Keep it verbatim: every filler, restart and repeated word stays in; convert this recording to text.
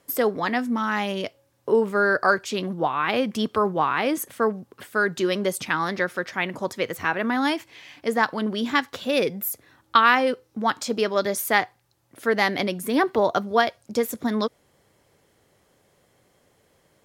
So one of my overarching why, deeper whys for for doing this challenge or for trying to cultivate this habit in my life is that when we have kids, I want to be able to set for them an example of what discipline looks